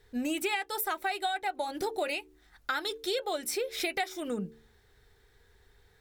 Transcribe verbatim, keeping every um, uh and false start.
নিজে এত সাফাই গাওয়াটা বন্ধ করে আমি কি বলছি সেটা শুনুন।